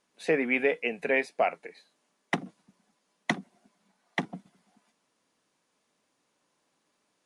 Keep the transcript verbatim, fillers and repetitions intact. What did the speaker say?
se divide en tres partes.